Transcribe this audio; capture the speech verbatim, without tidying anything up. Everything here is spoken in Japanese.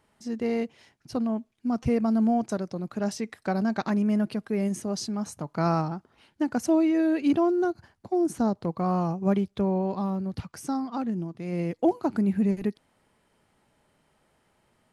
でその、まあ、定番のモーツァルトのクラシックからなんかアニメの曲演奏しますとか、なんかそういういろんなコンサートが割とあのたくさんあるので、音楽に触れる